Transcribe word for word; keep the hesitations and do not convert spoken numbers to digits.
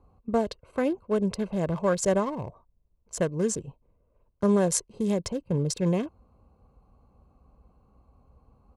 "But Frank wouldn't have had a horse at all," said Lizzie, "unless he had taken Mister Knapp."